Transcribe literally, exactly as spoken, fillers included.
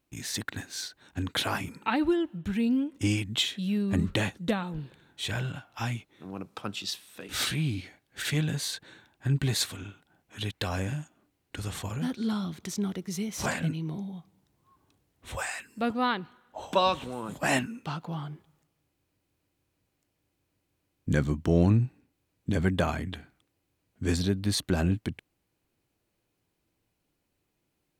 sickness and crime. I will bring age you and death down. Shall I, I want to punch his face. Free, fearless and blissful, retire to the forest? That love does not exist when? anymore. When? Bhagwan. Oh, Bhagwan. When? Bhagwan. Never born, never died. Visited this planet between